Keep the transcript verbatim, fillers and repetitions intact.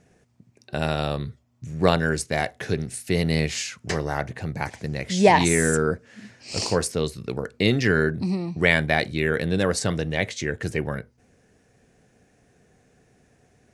um, runners that couldn't finish were allowed to come back the next yes. year. Of course, those that were injured mm-hmm. ran that year, and then there were some the next year because they weren't